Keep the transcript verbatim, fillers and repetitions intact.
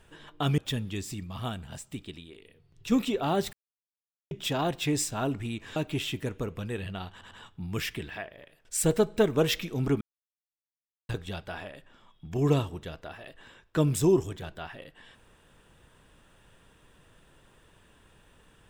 امیتابھ بچن جیسی مہان ہستی کے لیے، کیونکہ آج چار چھ سال بھی کے شکر پر بنے رہنا مشکل ہے۔ ستتر ورش کی عمر میں تھک جاتا ہے، بوڑھا ہو جاتا ہے، کمزور ہو جاتا ہے،